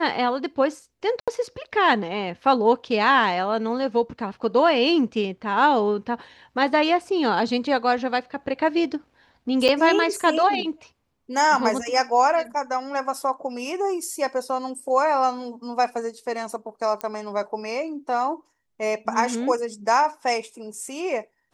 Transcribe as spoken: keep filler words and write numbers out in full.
ela depois tentou se explicar, né? Falou que ah, ela não levou porque ela ficou doente e tal, tal. Mas aí assim, ó, a gente agora já vai ficar precavido. Ninguém vai Sim, mais ficar sim. doente. Não, mas Vamos aí ter agora cuidado. cada um leva a sua comida e se a pessoa não for, ela não, não vai fazer diferença porque ela também não vai comer. Então, é, as Uhum, coisas da festa em si,